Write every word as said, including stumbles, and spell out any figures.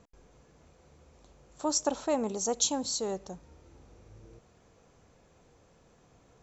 foster family зачем все это